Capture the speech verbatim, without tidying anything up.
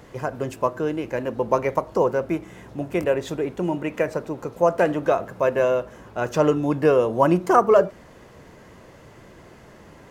Lihat Don Chewbacca ni kerana berbagai faktor, tapi mungkin dari sudut itu memberikan satu kekuatan juga kepada uh, calon muda wanita pula.